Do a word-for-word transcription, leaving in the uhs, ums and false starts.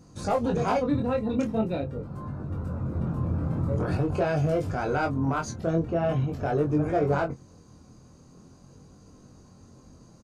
सब विधायक सभी विधायक हेलमेट पहन के आए थे। पहन के आए हैं, काला मास्क पहन के आए हैं, काले दिन का याद